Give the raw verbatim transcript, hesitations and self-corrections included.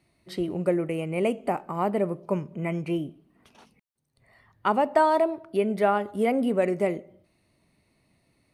உங்களுடைய நிலைத்த ஆதரவுக்கும் நன்றி. அவதாரம் என்றால் இறங்கி வருதல்.